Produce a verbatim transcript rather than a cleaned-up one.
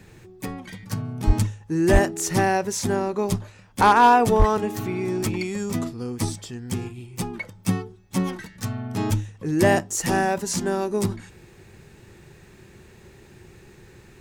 Let's have a snuggle, I wanna feel you close to me. Let's have a snuggle.